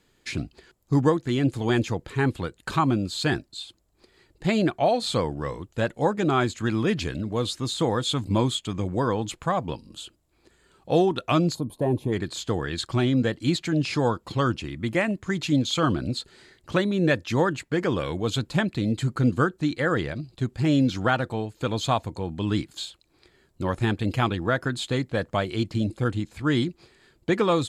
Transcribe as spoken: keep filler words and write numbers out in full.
who wrote the influential pamphlet Common Sense. Paine also wrote that organized religion was the source of most of the world's problems. Old unsubstantiated stories claim that Eastern Shore clergy began preaching sermons claiming that George Bigelow was attempting to convert the area to Paine's radical philosophical beliefs. Northampton County records state that by eighteen thirty-three, Bigelow's